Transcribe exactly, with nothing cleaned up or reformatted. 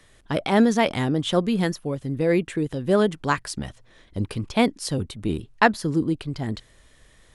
I am as I am, and shall be henceforth in very truth a village blacksmith, and content so to be, absolutely content.